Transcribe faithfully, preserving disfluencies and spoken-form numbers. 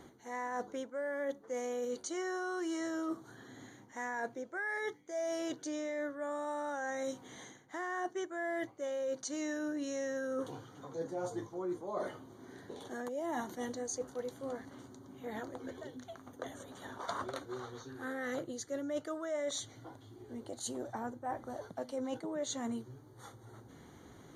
Happy birthday to you. Happy birthday, dear Roy. Happy birthday to you. Fantastic forty-four. Oh yeah, Fantastic forty-four. Here, help me put that. There we go. Alright, he's gonna make a wish. Let me get you out of the back. Okay, make a wish, honey.